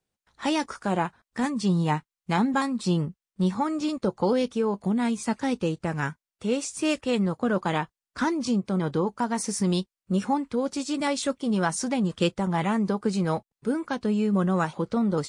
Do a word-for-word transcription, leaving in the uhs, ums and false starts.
早くから漢人や南蛮人、日本人と交易を行い栄えていたが、鄭氏政権の頃から漢人との同化が進み、日本統治時代初期にはすでにケタガラン独自の文化というものはほとんど